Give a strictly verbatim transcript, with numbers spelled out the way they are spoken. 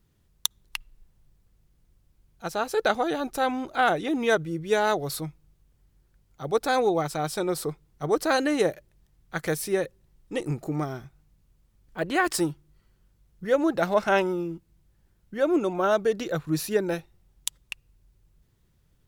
Asase da hɔ yantam a yɛnnua biribiara wɔ so. Abotan wowɔ asase no so. Abotan no yɛ akɛseɛ ne nkumaa. Ade akye, wiem da hɔ hann. Wiem nnomaa bedi ahurisie nnɛ.